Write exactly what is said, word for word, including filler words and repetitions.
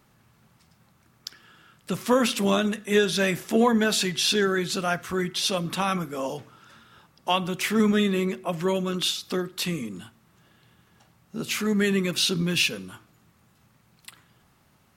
The first one is a four-message series that I preached some time ago on the true meaning of Romans thirteen, the true meaning of submission.